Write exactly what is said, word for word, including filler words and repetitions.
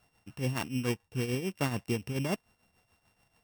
thời hạn nộp thuế và tiền thuê đất.